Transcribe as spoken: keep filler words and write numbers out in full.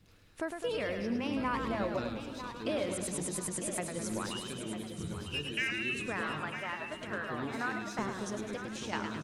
For fear you may not know what is this one. It's round like that of a turtle, and on its back is a thick shell.